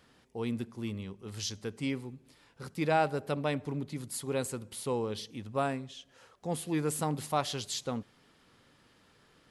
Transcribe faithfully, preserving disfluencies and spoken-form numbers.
ou em declínio vegetativo, retirada também por motivo de segurança de pessoas e de bens, consolidação de faixas de gestão